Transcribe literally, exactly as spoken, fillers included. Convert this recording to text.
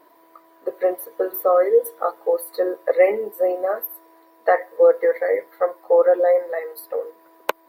The principal soils are coastal rendzinas that were derived from coralline limestone.